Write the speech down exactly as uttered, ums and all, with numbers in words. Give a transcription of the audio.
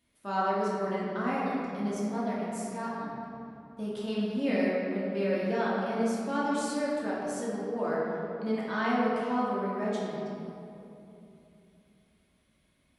Father was born in Ireland and his mother in Scotland. They came here when very young, and his father served throughout the Civil War in an Iowa cavalry regiment.